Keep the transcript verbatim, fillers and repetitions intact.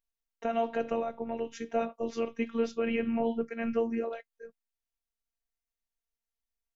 Tant el català com l'occità, els articles varien molt depenent del dialecte.